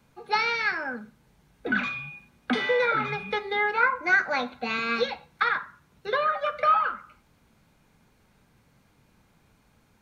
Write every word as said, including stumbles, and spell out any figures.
Down. No, Mister Noodle. Not like that. Get up. Lay on your back.